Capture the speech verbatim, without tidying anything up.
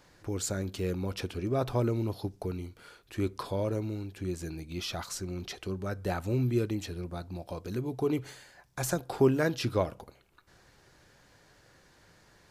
پرسن که ما چطوری باید حالمون رو خوب کنیم توی کارمون، توی زندگی شخصیمون، چطور باید دوام بیاریم، چطور باید مقابله بکنیم، اصلا کلاً چیکار کنیم.